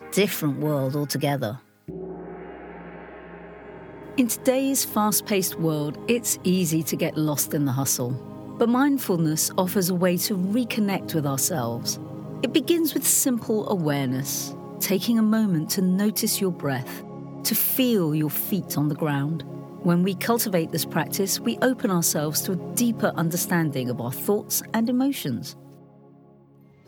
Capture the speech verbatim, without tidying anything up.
different world altogether. In today's fast-paced world, it's easy to get lost in the hustle. But mindfulness offers a way to reconnect with ourselves. It begins with simple awareness, taking a moment to notice your breath, to feel your feet on the ground. When we cultivate this practice, we open ourselves to a deeper understanding of our thoughts and emotions.